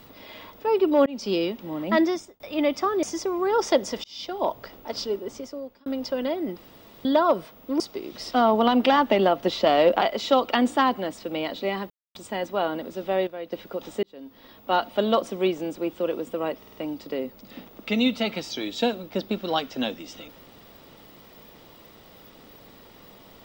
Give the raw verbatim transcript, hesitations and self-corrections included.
Very good morning to you. Good morning. And as you know, Tanya, this is a real sense of shock, actually, this is all coming to an end. Love Spooks. Oh, well, I'm glad they love the show. Uh, shock and sadness for me, actually, I have to say as well, and it was a very, very difficult decision. But for lots of reasons, we thought it was the right thing to do. Can you take us through, so because people like to know these things?